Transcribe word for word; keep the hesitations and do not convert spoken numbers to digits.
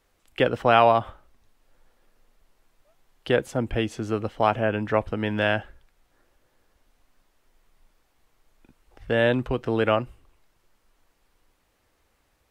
get the flour, get some pieces of the flathead and drop them in there. Then put the lid on.